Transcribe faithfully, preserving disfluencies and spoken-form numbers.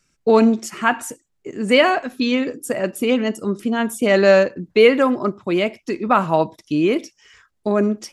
und hat sehr viel zu erzählen, wenn es um finanzielle Bildung und Projekte überhaupt geht. Und